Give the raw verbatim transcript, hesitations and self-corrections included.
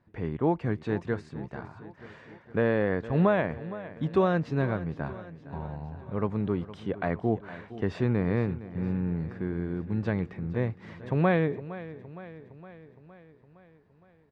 페이로 결제해드렸습니다. 네, 정말 이 또한 지나갑니다. 어, 여러분도 익히 알고 계시는 음, 그 문장일 텐데 정말